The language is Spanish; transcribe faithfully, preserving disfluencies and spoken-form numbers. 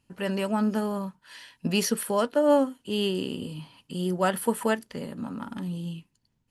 sorprendió cuando vi sus fotos y, y igual fue fuerte, mamá. Y,